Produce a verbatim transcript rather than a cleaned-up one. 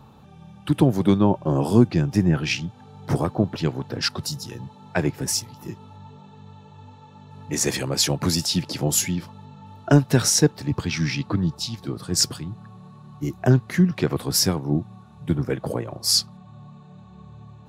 tout en vous donnant un regain d'énergie pour accomplir vos tâches quotidiennes avec facilité. Les affirmations positives qui vont suivre interceptent les préjugés cognitifs de votre esprit et inculquent à votre cerveau de nouvelles croyances.